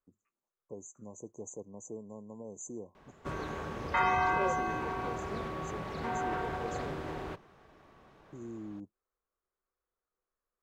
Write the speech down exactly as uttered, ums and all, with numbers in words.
pues no sé qué hacer, no sé, no, no me decido. Y